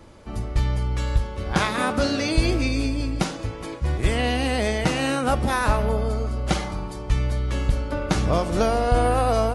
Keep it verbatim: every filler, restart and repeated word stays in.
I believe in the power of love.